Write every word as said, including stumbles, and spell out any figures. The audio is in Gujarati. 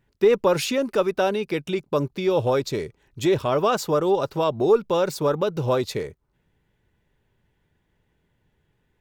તે પર્શિયન કવિતાની કેટલીક પંક્તિઓ હોય છે, જે હળવા સ્વરો અથવા બોલ પર સ્વરબદ્ધ હોય છે.